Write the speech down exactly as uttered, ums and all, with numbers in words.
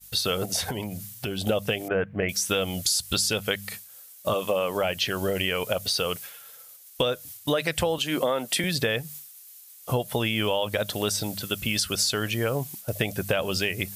episodes. I mean, there's nothing that makes them specific of a Rideshare Rodeo episode. But like I told you on Tuesday, hopefully you all got to listen to the piece with Sergio. I think that that was a